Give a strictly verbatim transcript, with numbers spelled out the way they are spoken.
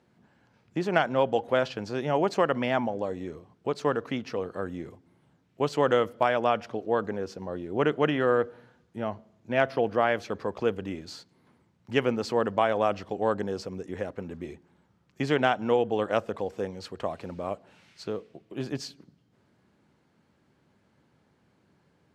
These are not noble questions. You know, what sort of mammal are you? What sort of creature are you? What sort of biological organism are you? What are, what are your, you know, natural drives or proclivities, given the sort of biological organism that you happen to be? These are not noble or ethical things we're talking about. So it's